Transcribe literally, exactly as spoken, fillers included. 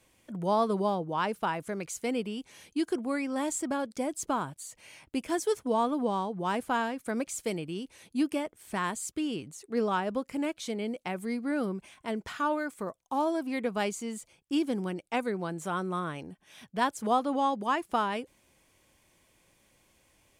Wall-to-wall Wi-Fi from Xfinity, you could worry less about dead spots. Because with wall-to-wall Wi-Fi from Xfinity, you get fast speeds, reliable connection in every room, and power for all of your devices, even when everyone's online. That's wall-to-wall Wi-Fi.